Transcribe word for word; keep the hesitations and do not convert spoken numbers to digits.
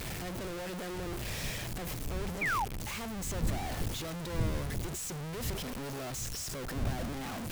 I've been awarded them and I've earned them. Having said that, gender, it's significantly less spoken about now.